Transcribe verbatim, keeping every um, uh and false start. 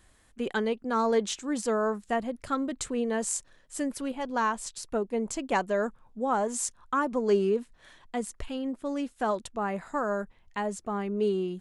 the unacknowledged reserve that had come between us since we had last spoken together was, I believe, as painfully felt by her as by me.